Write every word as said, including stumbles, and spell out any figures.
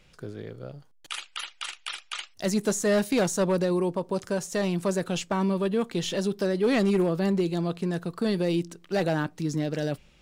közével. Ez itt a Selfie, a Szabad Európa podcastja, én Fazekas Pálma vagyok, és ezúttal egy olyan író a vendégem, akinek a könyveit legalább tíz nyelvre le